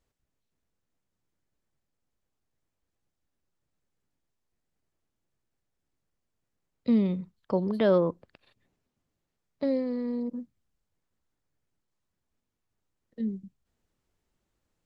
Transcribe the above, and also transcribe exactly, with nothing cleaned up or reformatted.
Ừ, cũng được. Ừ. Ừ.